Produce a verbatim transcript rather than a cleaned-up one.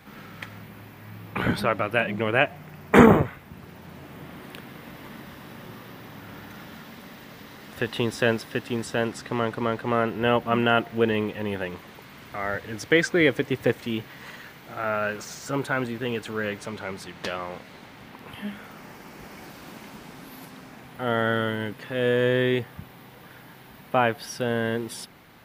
Sorry about that, ignore that. fifteen cents, fifteen cents, come on, come on, come on. Nope, I'm not winning anything. Alright, it's basically a fifty fifty. Uh, sometimes you think it's rigged, sometimes you don't. Okay, five cents.